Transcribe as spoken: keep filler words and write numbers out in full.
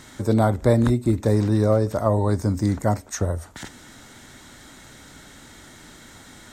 Oedd yn arbennig i deuluoedd a oedd yn ddigartref.